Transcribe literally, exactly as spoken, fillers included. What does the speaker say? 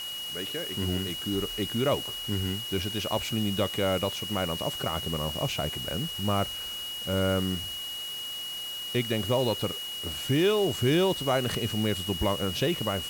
Weet je, ik, mm-hmm. ik, huur, ik huur ook. Mm-hmm. Dus het is absoluut niet dat ik uh, dat soort meiden aan het afkraken ben, aan het afzeiken ben. Maar um, ik denk wel dat er veel, veel te weinig geïnformeerd wordt op belang. En zeker bij